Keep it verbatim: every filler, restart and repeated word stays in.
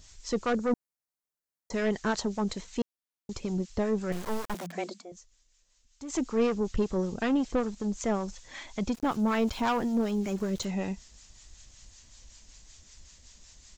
so God removed her in utter want of fear and him with Dover and all other creditors. Disagreeable people who only thought of themselves and did not mind how annoying they were to her.